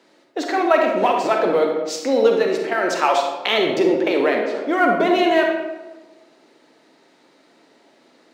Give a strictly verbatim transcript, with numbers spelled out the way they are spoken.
It's kind of like if Mark Zuckerberg still lived at his parents' house and didn't pay rent. You're a billionaire.